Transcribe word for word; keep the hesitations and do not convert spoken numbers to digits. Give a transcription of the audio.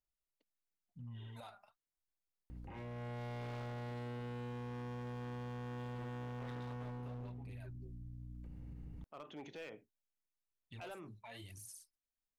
مم، لا. قربت من كتاب. يبقى في قلم. الحيز.